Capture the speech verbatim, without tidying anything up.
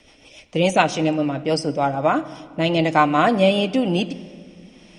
သတင်းစာရှင်းလင်းပွဲမှာပြောဆိုသွားတာပါ။နိုင်ငံတကာမှာဉာဏ်ရည်တုနည်း